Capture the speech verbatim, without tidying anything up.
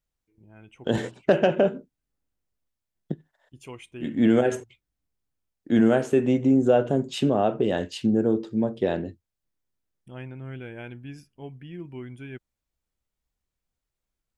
Yani çok kötü, çok hiç hoş değil. Üniversite, üniversite dediğin zaten çim abi, yani çimlere oturmak yani. Aynen öyle. Yani biz o bir yıl boyunca